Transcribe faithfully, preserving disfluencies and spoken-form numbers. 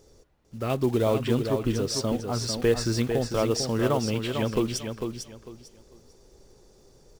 Dado o grau de antropização, as espécies encontradas são geralmente de ampla distância.